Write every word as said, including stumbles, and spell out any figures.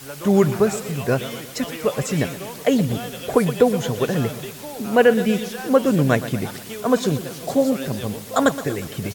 ꯇꯨꯔ ꯕꯁꯇꯨꯗ ꯆꯠꯄ ꯑꯁꯤꯅ ꯑꯩꯕꯨ ꯈꯣꯏꯗꯧ ꯁꯥꯎꯒꯠꯍꯜꯂꯦ ꯃꯔꯝꯗꯤ ꯃꯗꯨ ꯅꯨꯡꯉꯥꯏꯈꯤꯗꯦ ꯑꯃꯁꯨꯡ ꯈꯣꯡ ꯊꯝꯐꯝ ꯑꯃꯠꯇ ꯂꯩꯈꯤꯗꯦ꯫